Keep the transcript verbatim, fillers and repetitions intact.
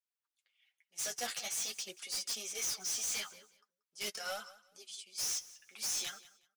Les auteurs classiques les plus utilisés sont Cicéron, Diodore, Livius, Lucien,